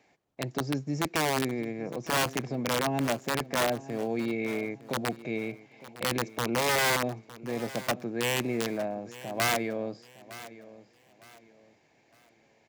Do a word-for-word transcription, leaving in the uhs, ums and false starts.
Entonces dice que, o sea, si el sombrero anda cerca, se oye como que el espoleo de los zapatos de él y de los caballos.